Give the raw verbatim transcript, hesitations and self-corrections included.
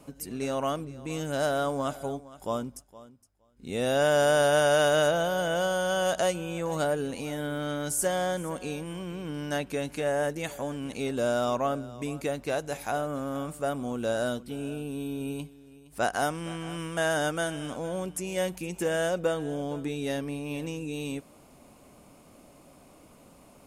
لربها وحقت يا أيها الإنسان إنك كادح إلى ربك كدحا فملاقيه فأما من أوتي كتابه بيمينه